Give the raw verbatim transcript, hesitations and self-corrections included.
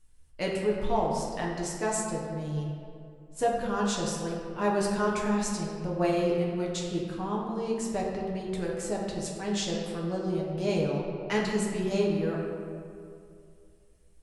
It repulsed and disgusted me. Subconsciously, I was contrasting the way in which he calmly expected me to accept his friendship for Lillian Gale and his behavior